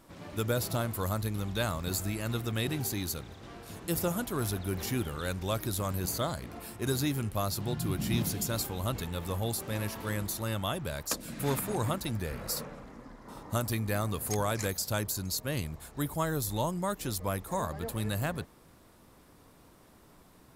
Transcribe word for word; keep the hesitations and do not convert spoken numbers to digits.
The best time for hunting them down is the end of the mating season. If the hunter is a good shooter and luck is on his side, it is even possible to achieve successful hunting of the whole Spanish Grand Slam ibex for four hunting days. Hunting down the four ibex types in Spain requires long marches by car between the habitats.